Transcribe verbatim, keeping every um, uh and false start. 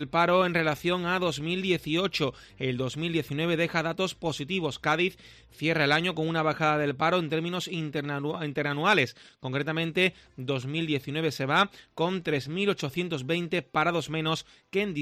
El paro en relación a dos mil dieciocho. El dos mil diecinueve deja datos positivos. Cádiz cierra el año con una bajada del paro en términos interanuales. Concretamente, dos mil diecinueve se va con tres mil ochocientos veinte parados menos que en